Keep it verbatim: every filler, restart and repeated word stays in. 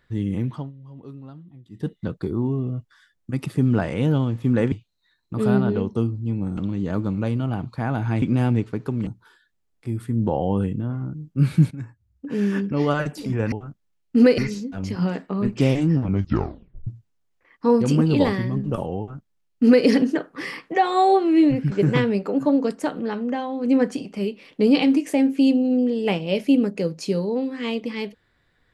thì em không không ưng lắm, em chỉ thích là kiểu ờ, mấy cái phim lẻ thôi, phim lẻ Việt nó khá là Ừ. đầu tư, nhưng mà dạo gần đây nó làm khá là hay. Việt Nam thì phải công nhận, kiểu phim bộ thì nó Ừ. nó quá chi là Mẹ, nó làm, trời nó ơi, chán mà nó không giống chị mấy cái nghĩ bộ phim là Ấn Độ á. Mỹ Ấn Độ đâu, vì Việt Nam mình cũng không có chậm lắm đâu, nhưng mà chị thấy nếu như em thích xem phim lẻ, phim mà kiểu chiếu hai hai